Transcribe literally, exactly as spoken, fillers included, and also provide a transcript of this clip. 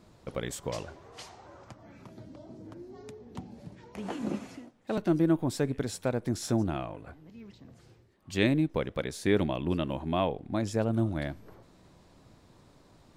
para a escola. Ela também não consegue prestar atenção na aula. Jenny pode parecer uma aluna normal, mas ela não é.